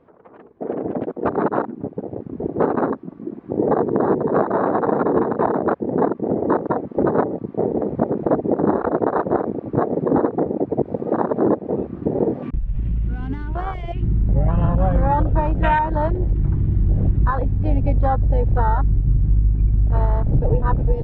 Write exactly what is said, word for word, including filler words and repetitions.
Alex is doing a good job so far, uh, but we haven't really